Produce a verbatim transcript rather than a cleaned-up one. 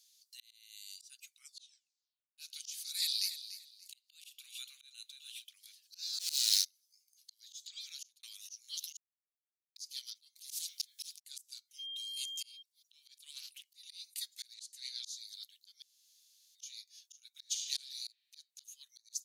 Sancio Panza. Renato Cifarelli. Dove ci trovano, Renato? Dove ci trovano? Ah, dove ci trovano? Ci trovano sul nostro sito, si chiama podcast punto it, dove trovano tutti i link per iscriversi gratuitamente sulle principali piattaforme di streaming.